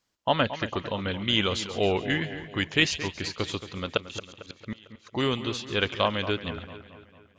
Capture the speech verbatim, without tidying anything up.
Ametlikult on meil Milos O Ü, kuid Facebookis kasutame täpselt Milos kujundus- ja reklaamitööd nime.